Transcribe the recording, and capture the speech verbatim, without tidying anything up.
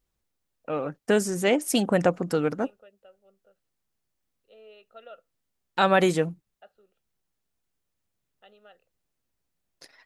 Oh, entonces es cincuenta puntos, ¿verdad? cincuenta puntos. Eh, color, Amarillo. azul. Animal,